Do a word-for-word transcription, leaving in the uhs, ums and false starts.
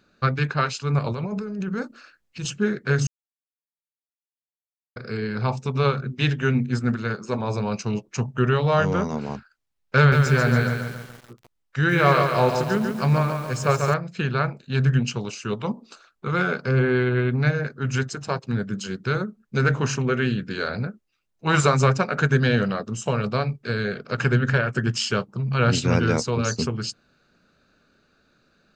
maddi karşılığını alamadığım gibi hiçbir e, e, haftada bir gün izni bile zaman zaman çok, çok görüyorlardı. Aman aman. Evet, evet yani, yani güya altı gün ama esasen fiilen yedi gün çalışıyordum. Ve e, ne ücreti tatmin ediciydi ne de koşulları iyiydi yani. O yüzden zaten akademiye yöneldim. Sonradan e, akademik hayata geçiş yaptım. Araştırma Güzel görevlisi olarak yapmışsın. çalıştım.